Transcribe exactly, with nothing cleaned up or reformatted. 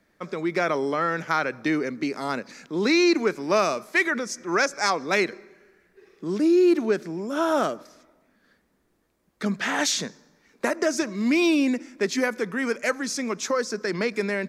Something we got to learn how to do and be honest. Lead with love. Figure the rest out later. Lead with love. Compassion. That doesn't mean that you have to agree with every single choice that they make in their